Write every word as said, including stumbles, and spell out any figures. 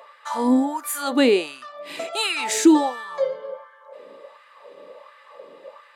好滋味，欲说